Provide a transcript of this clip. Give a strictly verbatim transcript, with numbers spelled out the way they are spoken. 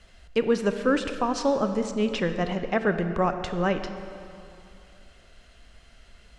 It was the first fossil of this nature that had ever been brought to light.